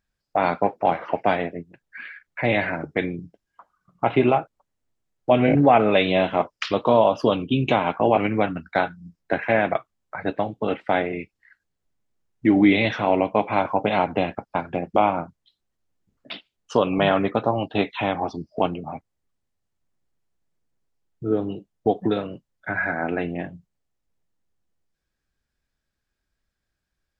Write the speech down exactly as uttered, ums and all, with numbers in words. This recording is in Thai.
ปลาก็ปล่อยเขาไปอะไรเงี้ยให้อาหารเป็นอาทิตย์ละวันเว้นวันอะไรเงี้ยครับแล้วก็ส่วนกิ้งก่าก็วันเว้นวันเหมือนกันแต่แค่แบบอาจจะต้องเปิดไฟ ยู วี ให้เขาแล้วก็พาเขาไปอาบแดดกับตากแดดบ้างส่วนแมวนี่ก็ต้องเทคแคร์พอสมควรอยู่ครับเรื่องพวกเรื่องอาหารอะไรเงี้ย